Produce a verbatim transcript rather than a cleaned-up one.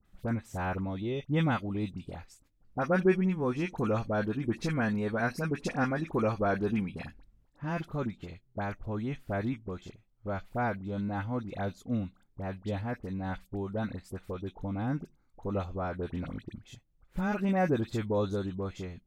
گفتن سرمایه یه مقوله دیگه است. اول ببینیم واژه کلاهبرداری به چه معنیه و اصلا به چه عملی کلاهبرداری میگن. هر کاری که بر پایه فریب باشه و فرد یا نهادی از اون در جهت نفع بردن استفاده کنند کلاهبرداری نامیده میشه. فرقی نداره چه بازاری باشه،